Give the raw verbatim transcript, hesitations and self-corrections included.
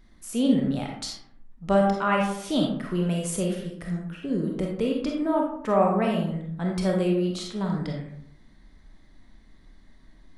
seen them yet, but I think we may safely conclude that they did not draw rein until they reached London.